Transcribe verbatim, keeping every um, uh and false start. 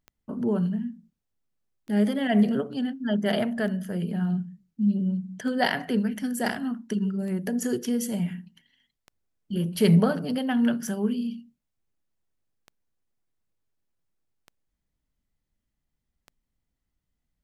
Nó buồn đấy. Đấy, thế nên là những lúc như thế này thì em cần phải ờ, ừm, thư giãn, tìm cách thư giãn hoặc tìm người tâm sự chia sẻ để chuyển bớt những cái năng lượng xấu đi.